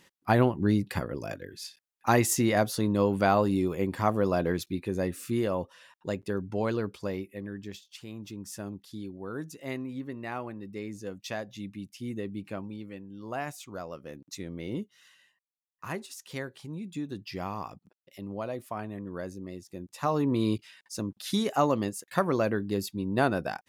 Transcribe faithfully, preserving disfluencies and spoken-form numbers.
I don't read cover letters. I see absolutely no value in cover letters because I feel like they're boilerplate and they're just changing some key words. And even now in the days of ChatGPT, they become even less relevant to me. I just care, can you do the job? And what I find on your resume is going to tell me some key elements. Cover letter gives me none of that.